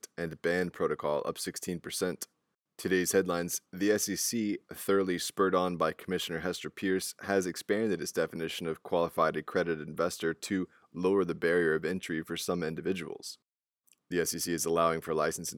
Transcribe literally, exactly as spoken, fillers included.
and ban protocol up sixteen percent. Today's headlines: the S E C, thoroughly spurred on by Commissioner Hester Peirce, has expanded its definition of qualified accredited investor to lower the barrier of entry for some individuals. The S E C is allowing for licensed